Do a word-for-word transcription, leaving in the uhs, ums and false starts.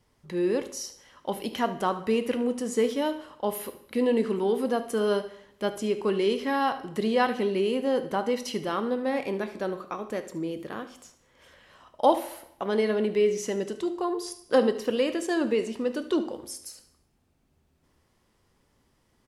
gebeurt. Of ik had dat beter moeten zeggen. Of kunnen u geloven dat, de, dat die collega drie jaar geleden dat heeft gedaan met mij en dat je dat nog altijd meedraagt. Of wanneer we niet bezig zijn met de toekomst, eh, met het verleden, zijn we bezig met de toekomst.